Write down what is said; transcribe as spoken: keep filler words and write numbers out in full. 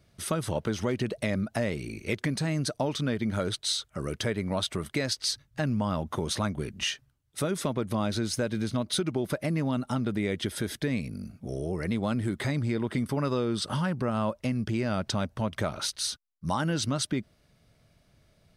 Fofop is rated M A. It contains alternating hosts, a rotating roster of guests, and mild coarse language. Fofop advises that it is not suitable for anyone under the age of fifteen, or anyone who came here looking for one of those highbrow N P R-type podcasts. Minors must be...